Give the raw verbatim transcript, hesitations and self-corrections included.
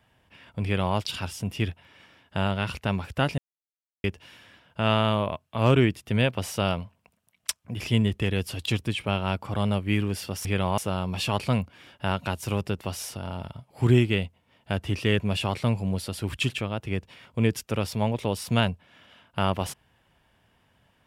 Үнэхээр олж харсан тэр гайхалтай Магдалины гээд ойр үед тийм ээ бас дэлхийн нийтээрээ цочирдож байгаа коронавирус бас тэгэхээр маш олон газруудад бас хүрээгээ тэлээд маш олон хүмүүс бас өвчилж байгаа. Тэгээд өнөөдөр бас Монгол улс маань бас